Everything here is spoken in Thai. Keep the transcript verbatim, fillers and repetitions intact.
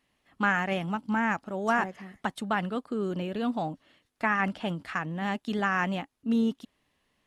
มาแรงมากๆเพราะว่าปัจจุบันก็คือในเรื่องของการแข่งขันนะคะกีฬาเนี่ยมี